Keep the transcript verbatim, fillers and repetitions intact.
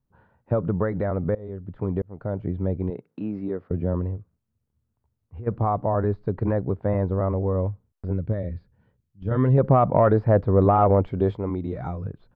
helped to break down the barriers between different countries, making it easier for Germany hip-hop artists to connect with fans around the world. In the past, German hip-hop artists had to rely on traditional media outlets,